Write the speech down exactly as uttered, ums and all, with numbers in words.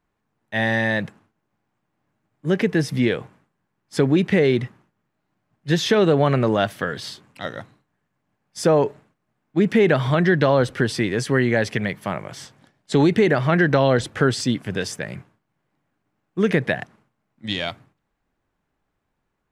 And look at this view. So we paid, just show the one on the left first. Okay. So we paid one hundred dollars per seat. This is where you guys can make fun of us. So we paid one hundred dollars per seat for this thing. Look at that. Yeah.